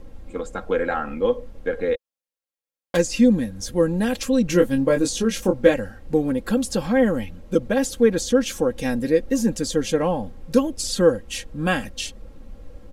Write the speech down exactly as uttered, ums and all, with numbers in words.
che lo sta querelando, perché as humans, we're naturally driven by the search for better. But when it comes to hiring, the best way to search for a candidate isn't to search at all. Don't search, match